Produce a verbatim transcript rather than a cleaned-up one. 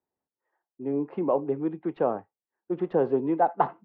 Nhưng khi mà ông đến với Đức Chúa Trời, Đức Chúa Trời dường như đã đặt